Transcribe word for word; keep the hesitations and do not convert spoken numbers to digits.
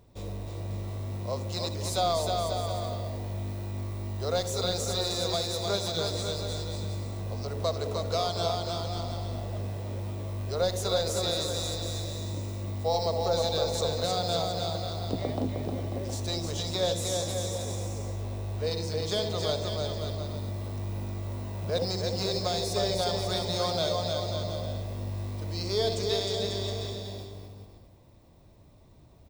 of Guinea-Bissau, Your Excellency, Vice President of the Republic of Ghana, Your Excellency, former Presidents of Ghana, distinguished guests, ladies and gentlemen, let me begin by saying I'm greatly honored to be here today